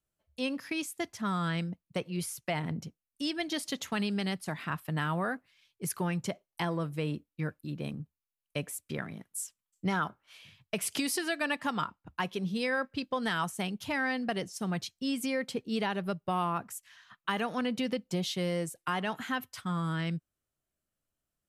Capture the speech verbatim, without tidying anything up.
Increase the time that you spend, even just to twenty minutes or half an hour is going to elevate your eating experience. Now, excuses are going to come up. I can hear people now saying, Karen, but it's so much easier to eat out of a box. I don't want to do the dishes. I don't have time.